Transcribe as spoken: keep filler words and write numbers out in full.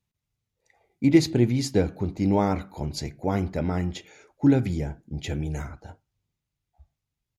Id es previs da cuntinuar consequaintamaing culla via inchaminada.